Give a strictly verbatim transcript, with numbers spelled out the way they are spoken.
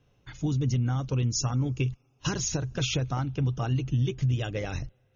महफूज में जिन्नात और इंसानों के हर सरकश शैतान के मुतालिक लिख दिया गया है।